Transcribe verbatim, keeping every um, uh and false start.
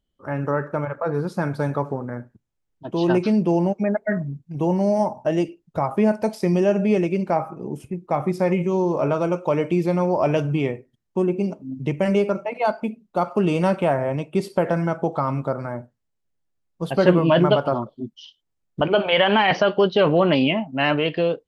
Android का मेरे पास, जैसे सैमसंग का फोन है। तो अच्छा। लेकिन दोनों में ना, दोनों अले- काफी हद तक सिमिलर भी है, लेकिन काफी उसकी काफी सारी जो अलग अलग क्वालिटीज है ना वो अलग भी है। तो लेकिन हम्म, डिपेंड ये करता है कि आपकी आपको लेना क्या है, यानी किस पैटर्न में आपको काम करना है, उस पर अच्छा, मैं मतलब बता हाँ, सकता मतलब मेरा ना ऐसा कुछ वो नहीं है। मैं अब एक